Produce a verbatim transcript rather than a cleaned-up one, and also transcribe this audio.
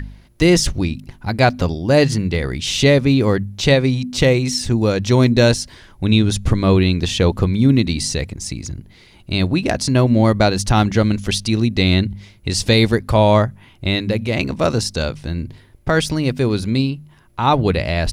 This week, I got the legendary Chevy or Chevy Chase, who uh, joined us when he was promoting the show Community's second season. And we got to know more about his time drumming for Steely Dan, his favorite car, and a gang of other stuff. And personally, if it was me, I would have asked